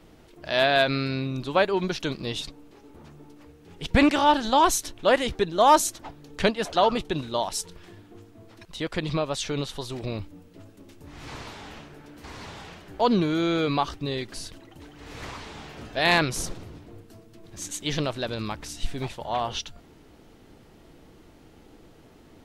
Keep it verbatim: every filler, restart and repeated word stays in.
Ähm, so weit oben bestimmt nicht. Ich bin gerade lost! Leute, ich bin lost! Könnt ihr es glauben, ich bin lost. Und hier könnte ich mal was Schönes versuchen. Oh nö, macht nix. Bams. Es ist eh schon auf Level Max. Ich fühle mich verarscht.